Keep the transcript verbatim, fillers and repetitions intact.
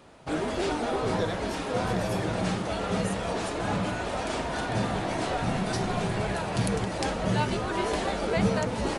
La